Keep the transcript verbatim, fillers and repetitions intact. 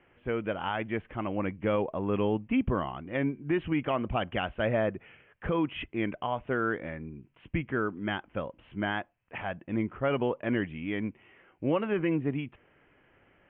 So that I just kind of want to go a little deeper on. And this week on the podcast, I had coach and author and speaker Matt Phillips. Matt had an incredible energy, and one of the things that he